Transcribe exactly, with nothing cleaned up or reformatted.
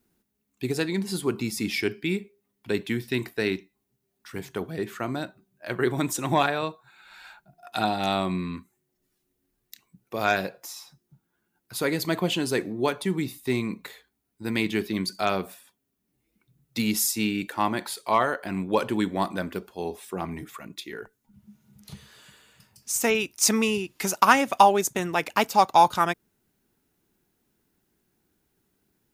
Because I think this is what D C should be, but I do think they drift away from it every once in a while. Um, but so I guess my question is like, what do we think the major themes of D C Comics are, and what do we want them to pull from New Frontier? Say to me, because I've always been like, I talk all comic